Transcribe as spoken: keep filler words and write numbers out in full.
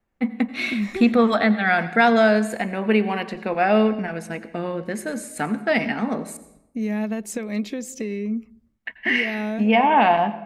People in their umbrellas, and nobody wanted to go out. And I was like, oh, this is something else. Yeah, that's so interesting. Yeah. Yeah.